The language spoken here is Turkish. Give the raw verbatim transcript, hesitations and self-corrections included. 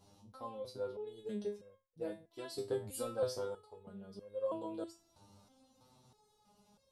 kalmaması lazım. Onu iyi denk getirmek. Yani gerçekten güzel derslerden kalman lazım. Öyle random ders